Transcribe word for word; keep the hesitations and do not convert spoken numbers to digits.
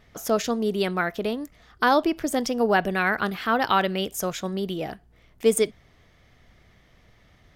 social media marketing, I will be presenting a webinar on how to automate social media. Visit